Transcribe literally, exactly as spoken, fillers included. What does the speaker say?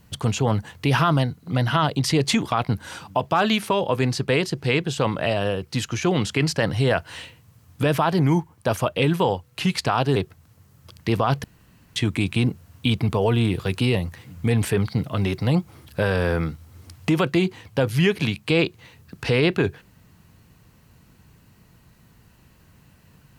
kontorerne. Det har man. Man har initiativretten. Og bare lige for at vende tilbage til Pape, som er diskussionens genstand her. Hvad var det nu, der for alvor kickstartede? Det var, at de gik ind i den borgerlige regering mellem femten og nitten. Ikke? Øh, det var det, der virkelig gav Pape